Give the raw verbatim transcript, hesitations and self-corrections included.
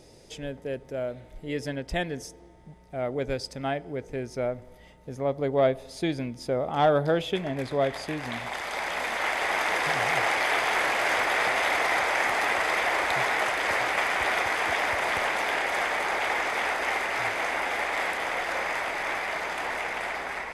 Fortunate that uh, he is in attendance uh, with us tonight with his uh, his lovely wife Susan. So Ira Hershen and his wife Susan.